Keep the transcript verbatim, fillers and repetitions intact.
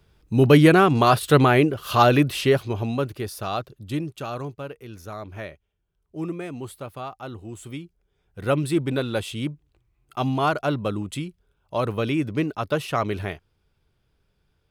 مبینہ master mind خالد شیخ محمد کے ساتھ جن چاروں پر الزام ہے ان میں مصطفٰی الحوصوی، رمزی بن اللشیب، عمار البلوچی اور ولید بن عطش شامل ہیں۔